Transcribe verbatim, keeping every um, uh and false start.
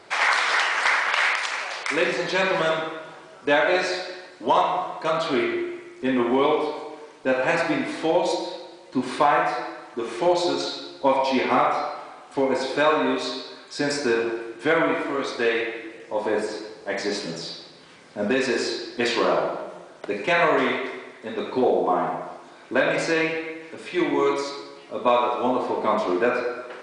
Ladies and gentlemen, there is one country in the world that has been forced to fight the forces of jihad for its values since the very first day of its existence. And this is Israel, the canary in the coal mine. Let me say a few words about that wonderful country that